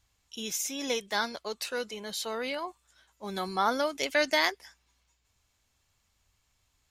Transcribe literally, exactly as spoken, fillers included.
¿Y si le dan otro dinosaurio? ¿Uno malo de verdad?